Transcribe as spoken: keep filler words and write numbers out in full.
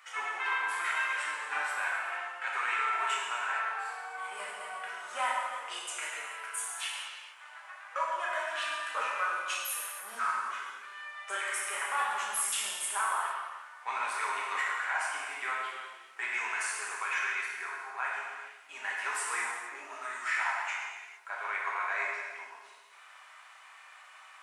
что услышал песню Казахстана, которая ему очень понравилась. Наверное, приятно петь готовой птичке. А у меня, конечно, тоже получится не хуже. Только сперва нужно сочинить слова. Он развел немножко краски в ведерке, прибил на стену большой лист белой бумаги и надел свою умную шапочку, которая помогает